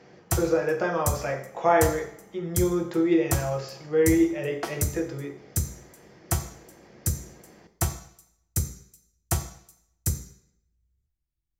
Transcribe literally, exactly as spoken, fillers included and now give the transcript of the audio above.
So it's like that time I was like quite new to it and I was very addic addicted to it.